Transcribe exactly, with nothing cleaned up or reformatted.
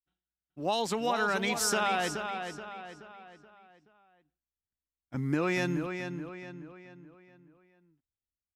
Walls of water, Walls on, of each water on each side. A million, million, million, million, million.